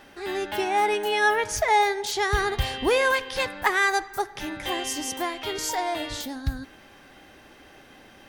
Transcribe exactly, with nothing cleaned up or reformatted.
Getting your attention, we were kept by the booking classes back in session.